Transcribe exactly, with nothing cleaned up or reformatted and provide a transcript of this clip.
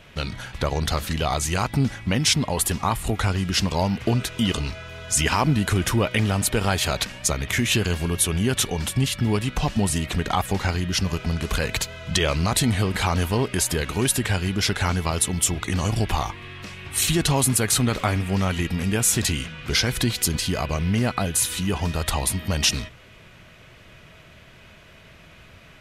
darunter viele Asiaten, Menschen aus dem afrokaribischen Raum und Iren. Sie haben die Kultur Englands bereichert, seine Küche revolutioniert und nicht nur die Popmusik mit afrokaribischen Rhythmen geprägt. Der Notting Hill Carnival ist der größte karibische Karnevalsumzug in Europa. viertausendsechshundert Einwohner leben in der City, beschäftigt sind hier aber mehr als vierhunderttausend Menschen.